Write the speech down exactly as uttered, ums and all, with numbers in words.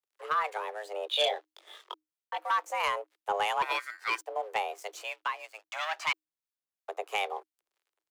high drivers in each year. Like Roxanne, the Layla has adjustable base achieved by using dual attachment with the cable.